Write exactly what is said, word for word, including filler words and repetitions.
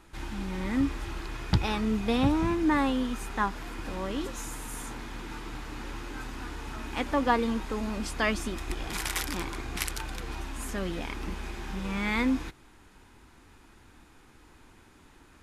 Ayan. And then, may stuffed toys. Ito galing itong Star City. Ayan. So, yan. Ayan.